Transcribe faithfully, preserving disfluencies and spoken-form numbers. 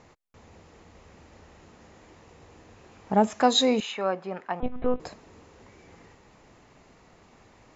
расскажи еще один анекдот